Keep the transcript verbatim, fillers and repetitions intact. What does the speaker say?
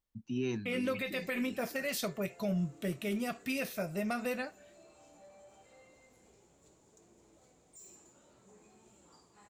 Entiendo. ¿Qué es lo que te permite hacer eso? Pues con pequeñas piezas de madera